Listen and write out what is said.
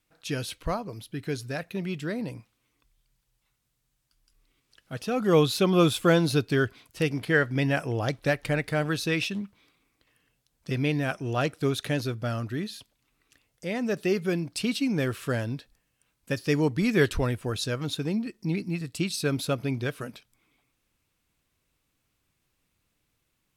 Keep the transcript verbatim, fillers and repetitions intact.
just problems, because that can be draining. I tell girls some of those friends that they're taking care of may not like that kind of conversation. They may not like those kinds of boundaries, and that they've been teaching their friend that they will be there twenty-four seven, so they need to teach them something different.